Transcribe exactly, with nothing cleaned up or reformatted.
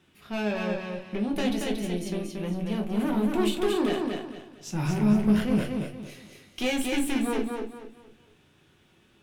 Euh, le montage de cette émission, tu vas nous dire bonjour en Pushtun. Ça va. Qu'est-ce que c'est beau.